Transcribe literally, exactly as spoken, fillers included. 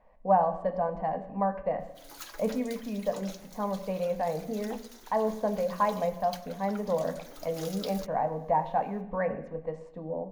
Well, said Dantes, mark this. If you refuse at least to tell Mercedes I am here, I will someday hide myself behind the door, and when you enter I will dash out your brains with this stool.